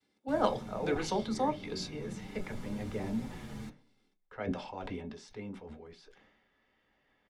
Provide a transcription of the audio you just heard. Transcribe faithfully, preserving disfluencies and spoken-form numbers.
Well, oh, the result is obvious. He is hiccuping again, cried the haughty and disdainful voice.